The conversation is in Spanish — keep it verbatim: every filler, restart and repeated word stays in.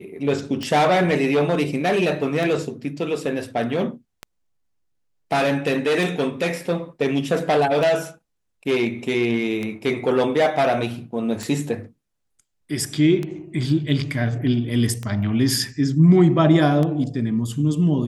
lo escuchaba en el idioma original y le ponía los subtítulos en español para entender el contexto de muchas palabras que, que, que en Colombia para México no existen. Es que el, el, el, el español es, es muy variado y tenemos unos, mod,